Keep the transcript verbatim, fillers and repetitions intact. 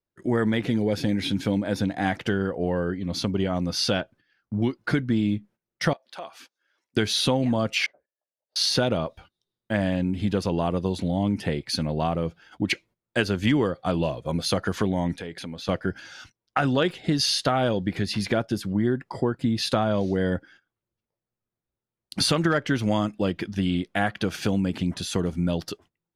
where making a Wes Anderson film as an actor or, you know, somebody on the set w- could be tr- tough. There's so yeah. much setup, and he does a lot of those long takes and a lot of, which as a viewer, I love. I'm a sucker for long takes. I'm a sucker. I like his style because he's got this weird, quirky style where some directors want like the act of filmmaking to sort of melt